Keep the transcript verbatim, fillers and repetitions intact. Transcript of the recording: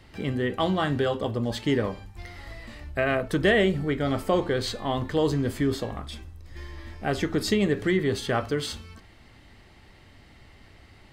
in the online build of the Mosquito. Uh, today we're going to focus on closing the fuselage. As you could see in the previous chapters,